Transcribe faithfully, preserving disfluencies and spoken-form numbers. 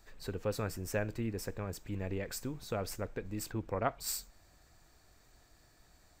So the first one is Insanity, the second one is P ninety X two. So I've selected these two products.